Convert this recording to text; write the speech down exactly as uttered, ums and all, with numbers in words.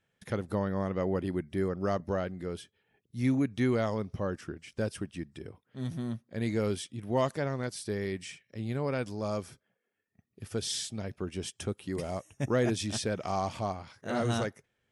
kind of going on about what he would do. And Rob Brydon goes, you would do Alan Partridge. That's what you'd do. Mm-hmm. And he goes, you'd walk out on that stage, and you know what I'd love? If a sniper just took you out, right as you said, aha. And uh-huh. I was like,